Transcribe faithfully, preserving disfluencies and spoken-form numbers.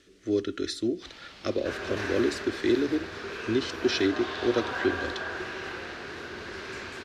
wurde durchsucht, aber auf Cornwallis Befehle hin nicht beschädigt oder geplündert.